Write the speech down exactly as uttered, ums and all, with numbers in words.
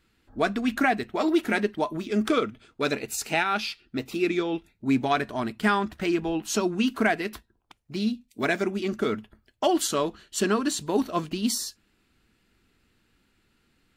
What do we credit? Well, we credit what we incurred, whether it's cash, material, we bought it on account, payable. So we credit the whatever we incurred. Also, so notice both of these